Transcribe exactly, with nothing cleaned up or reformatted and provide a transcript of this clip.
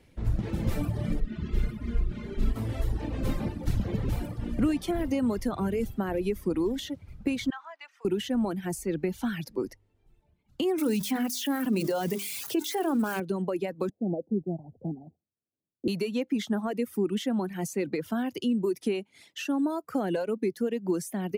رویکرد متعارف برای فروش، پیشنهاد فروش منحصر به فرد بود. این رویکرد شرح می‌داد که چرا مردم باید با شما تجارت کنند. ایده پیشنهاد فروش منحصر به فرد این بود که شما کالا رو به طور گسترده